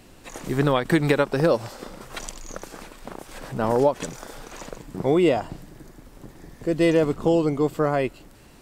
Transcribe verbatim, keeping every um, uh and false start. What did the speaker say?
even though I couldn't get up the hill. Now we're walking. Oh yeah. Good day to have a cold and go for a hike.